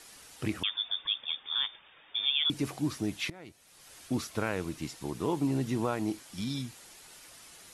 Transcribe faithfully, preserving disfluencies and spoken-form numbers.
Прихватите вкусный чай, устраивайтесь поудобнее на диване и...